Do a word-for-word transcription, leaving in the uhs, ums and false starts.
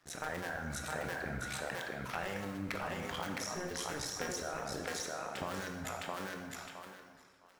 Seine, seine, seine Eingang, Praxis ist besser als Tonnen, Tonnen, Tonnen.